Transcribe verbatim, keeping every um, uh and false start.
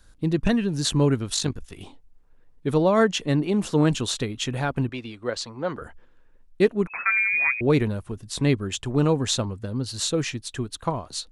Independent of this motive of sympathy, if a large and influential state should happen to be the aggressing member, it would weight enough with its neighbors to win over some of them as associates to its cause.